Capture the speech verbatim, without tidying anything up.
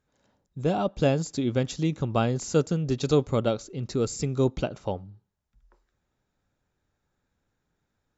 there are plans to eventually combine certain digital products into a single platform